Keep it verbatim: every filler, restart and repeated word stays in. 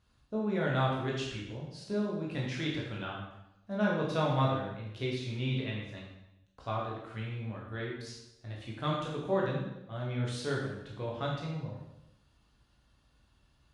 Though we are not rich people, still we can treat a kunam, and I will tell mother in case you need anything, clotted cream or grapes, and if you come to the cordon, I'm your servant to go hunting or